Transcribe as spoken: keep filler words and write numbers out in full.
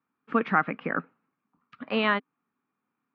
foot traffic here. And